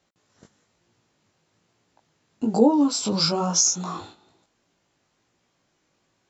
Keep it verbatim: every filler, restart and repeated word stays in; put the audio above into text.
голос ужасно